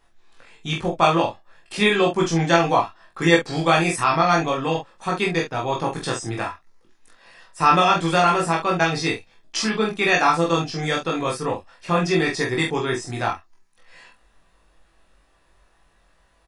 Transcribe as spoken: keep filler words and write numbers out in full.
이 폭발로 키릴로프 중장과 그의 부관이 사망한 걸로 확인됐다고 덧붙였습니다. 사망한 두 사람은 사건 당시 출근길에 나서던 중이었던 것으로 현지 매체들이 보도했습니다.